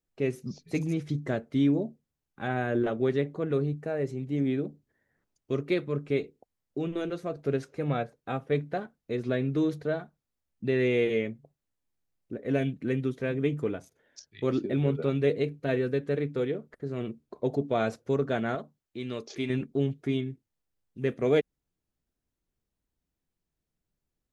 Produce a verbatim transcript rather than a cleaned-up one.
que es significativo a la huella ecológica de ese individuo. ¿Por qué? Porque uno de los factores que más afecta es la industria de la, la- la industria agrícola, Sí, por sí, el es verdad. montón de hectáreas de territorio que son ocupadas por ganado y no Sí. tienen un fin de provecho.